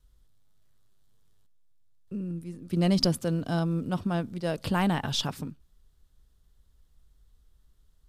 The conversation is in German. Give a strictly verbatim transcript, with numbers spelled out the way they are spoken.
wie, wie nenne ich das denn, ähm, nochmal wieder kleiner erschaffen.